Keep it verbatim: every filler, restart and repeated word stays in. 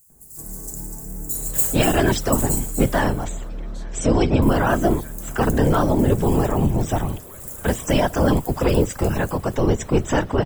Я Ірина Штоган, вітаю вас. Сьогодні ми разом з кардиналом Любомиром Музаром, предстоятелем Української греко-католицької церкви,